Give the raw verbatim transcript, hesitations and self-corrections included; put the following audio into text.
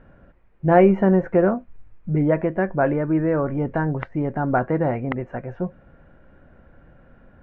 Nahi izan ezkero, bilaketak baliabide horietan guztietan batera egin ditzakezu.